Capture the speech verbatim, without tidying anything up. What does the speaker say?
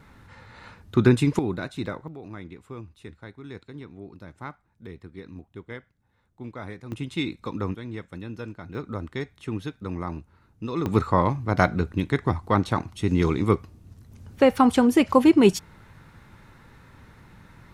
Thủ tướng Chính phủ đã chỉ đạo các bộ ngành địa phương triển khai quyết liệt các nhiệm vụ giải pháp để thực hiện mục tiêu kép. Cùng cả hệ thống chính trị, cộng đồng doanh nghiệp và nhân dân cả nước đoàn kết, chung sức đồng lòng, nỗ lực vượt khó và đạt được những kết quả quan trọng trên nhiều lĩnh vực. Về phòng chống dịch covid mười chín,